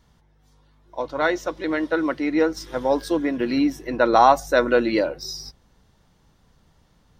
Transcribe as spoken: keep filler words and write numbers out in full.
Authorized supplemental materials have also been released in the last several years.